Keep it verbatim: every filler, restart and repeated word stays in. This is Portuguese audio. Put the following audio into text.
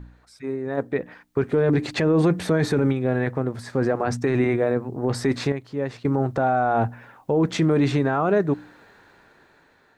Sim, né? pe- Porque eu lembro que tinha duas opções, se eu não me engano, né? Quando você fazia a Master League, né? Você tinha que, acho que, montar ou o time original, né? Do